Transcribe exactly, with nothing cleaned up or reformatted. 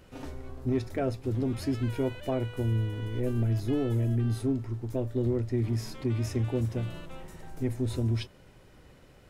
Neste caso, portanto, não preciso me preocupar com n mais um ou n menos um, porque o calculador teve isso, teve isso em conta em função dos